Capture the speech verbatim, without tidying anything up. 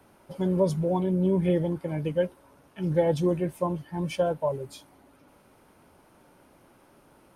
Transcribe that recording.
Hoffman was born in New Haven, Connecticut, and graduated from Hampshire College.